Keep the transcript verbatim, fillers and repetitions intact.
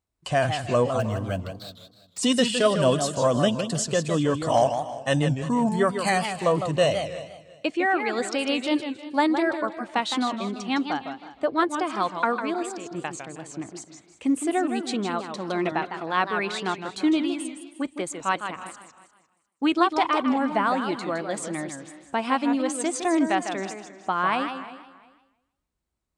cash flow on your rentals. See the show notes for a link to schedule your call and improve your cash flow today. If you're a real estate agent, lender, or professional in Tampa that wants to help our real estate investor listeners, consider reaching out to learn about collaboration opportunities with this podcast. We'd love to add more value to our listeners by having you assist our investors buy,